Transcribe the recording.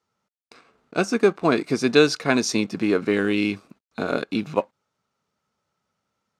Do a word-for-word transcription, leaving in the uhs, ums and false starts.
That's a good point, 'cause it does kinda seem to be a very, uh, evol